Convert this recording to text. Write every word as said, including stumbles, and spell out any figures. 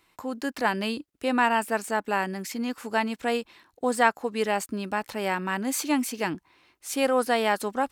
खौ दोत्रानै बेमार आजार जाब्ला नोंसिनि खुगानिफ्राय अजा खबिराजनि बाथ्राया मानो सिगां सिगां सेर अजाया जब्राब